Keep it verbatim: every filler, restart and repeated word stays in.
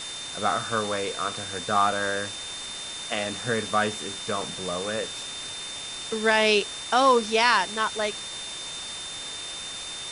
about her weight onto her daughter, and her advice is don't blow it. Right. Oh, yeah, not like